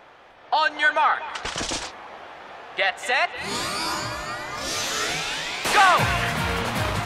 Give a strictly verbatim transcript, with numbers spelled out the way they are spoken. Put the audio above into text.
On your mark. Get set. Go!